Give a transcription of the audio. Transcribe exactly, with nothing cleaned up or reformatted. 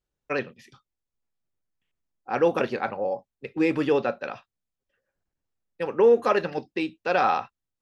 られるんですよ。あローカルあの、ね、ウェブ上だったら。でも、ローカルで持っていったら、